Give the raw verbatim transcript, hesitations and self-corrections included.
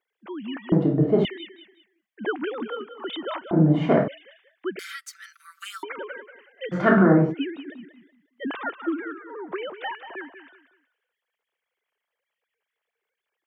The fish from the ship. Temporary.